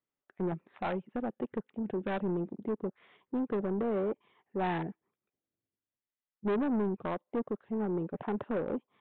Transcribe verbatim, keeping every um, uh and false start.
à, nhầm, sorry, rất là tích cực, nhưng thực ra thì mình cũng tiêu cực. Nhưng cái vấn đề ấy là nếu mà mình có tiêu cực hay là mình có than thở ấy,